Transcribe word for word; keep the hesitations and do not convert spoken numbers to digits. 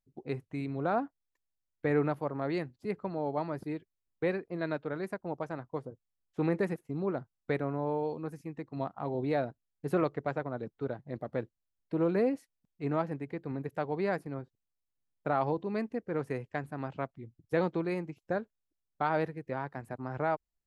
estimulada, pero de una forma bien. Sí, es como, vamos a decir, ver en la naturaleza cómo pasan las cosas. Su mente se estimula, pero no, no se siente como agobiada. Eso es lo que pasa con la lectura en papel. Tú lo lees y no vas a sentir que tu mente está agobiada, sino trabajó tu mente, pero se descansa más rápido. Ya cuando tú lees en digital, vas a ver que te vas a cansar más rápido.